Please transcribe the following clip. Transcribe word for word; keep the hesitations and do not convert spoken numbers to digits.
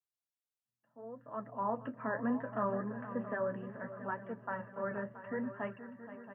Tolls on all department-owned facilities are collected by Florida's Turnpike